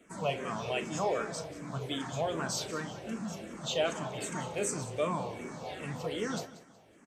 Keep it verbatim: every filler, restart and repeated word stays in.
like uh, like yours, would be more or less straight. The shaft would be straight. This is bone, and for years